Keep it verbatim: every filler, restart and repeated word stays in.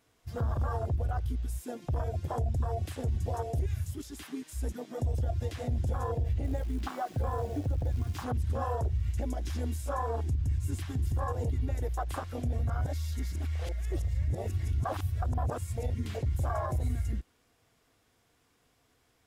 But I keep it simple, polo tempo. Switching sweet cigarillos, wrap the endo. And everywhere I go, you can bet my gems glow. And my gym soul. Suspense fall and get mad if I tuck them in. All that shit. I'm my wrestling, you hate tall.